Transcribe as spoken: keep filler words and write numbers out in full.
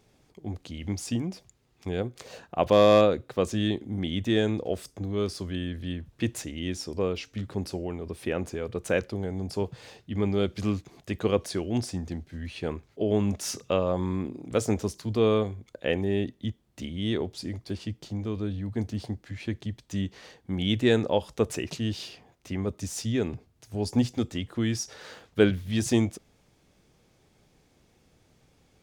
umgeben sind. Ja, aber quasi Medien oft nur so wie, wie P Cs oder Spielkonsolen oder Fernseher oder Zeitungen und so immer nur ein bisschen Dekoration sind in Büchern. Und ähm, weiß nicht, hast du da eine Idee, ob es irgendwelche Kinder- oder Jugendlichen Bücher gibt, die Medien auch tatsächlich thematisieren, wo es nicht nur Deko ist, weil wir sind